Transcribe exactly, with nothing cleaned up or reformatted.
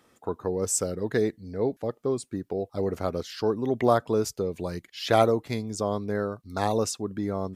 Krakoa said, okay, nope, fuck those people. I would have had a short little blacklist of like Shadow Kings on there. Malice would be on